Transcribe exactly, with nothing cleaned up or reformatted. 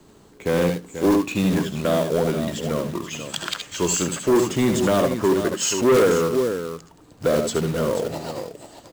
Okay, fourteen is not one of these numbers. So since fourteen is not a perfect square, that's a no.